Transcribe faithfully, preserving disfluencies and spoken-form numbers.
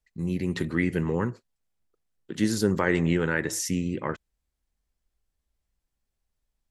needing to grieve and mourn. But Jesus is inviting you and I to see our